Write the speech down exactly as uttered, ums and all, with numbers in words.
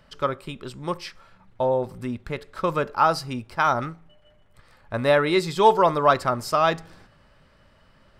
Just got to keep as much of the pit covered as he can. And there he is. He's over on the right-hand side.